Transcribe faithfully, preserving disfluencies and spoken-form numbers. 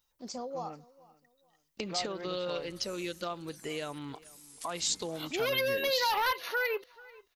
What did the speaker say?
Until what? Until the until you're done with the um ice storm challenges. What do you mean I had three?